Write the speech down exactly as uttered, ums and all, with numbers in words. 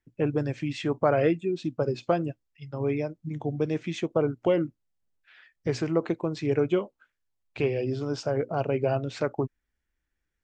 el beneficio para ellos y para España, y no veían ningún beneficio para el pueblo. Eso es lo que considero yo, que ahí es donde está arraigada nuestra cultura.